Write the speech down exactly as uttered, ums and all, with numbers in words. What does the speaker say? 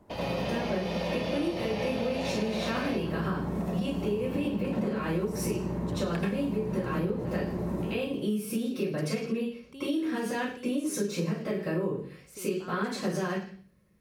पर टिप्पणी करते हुए श्री शाह ने कहा कि तेरहवें वित्त आयोग से चौदहवें वित्त आयोग तक एन ई सी के बजट में तीन हजार तीन सौ छिहत्तर करोड़ से पाँच हजार